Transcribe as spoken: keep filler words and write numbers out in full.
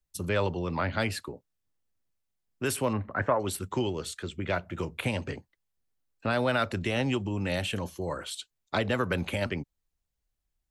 available in my high school. This one I thought was the coolest because we got to go camping. And I went out to Daniel Boone National Forest. I'd never been camping.